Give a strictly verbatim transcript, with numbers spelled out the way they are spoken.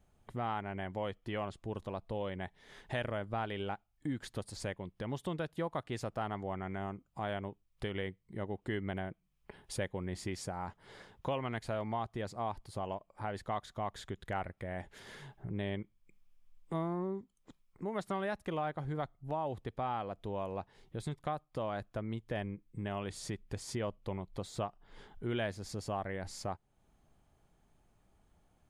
Väänänen voitti, Joonas Purtola toinen, herrojen välillä yksitoista sekuntia. Musta tuntuu, että joka kisa tänä vuonna ne on ajanut yli joku kymmenen sekunnin sisään. Kolmanneksi on Matias Ahtosalo, hävisi kaksi kaksikymmentä kärkeä. Niin, uh, mun mielestä ne oli jätkillä aika hyvä vauhti päällä tuolla. Jos nyt katsoo, että miten ne olisi sitten sijoittunut tuossa yleisessä sarjassa,